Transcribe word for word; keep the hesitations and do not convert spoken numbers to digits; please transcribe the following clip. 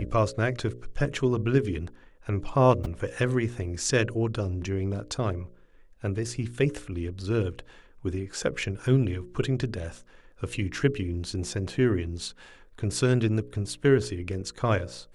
He passed an act of perpetual oblivion and pardon for everything said or done during that time, and this he faithfully observed, with the exception only of putting to death a few tribunes and centurions concerned in the conspiracy against Caius,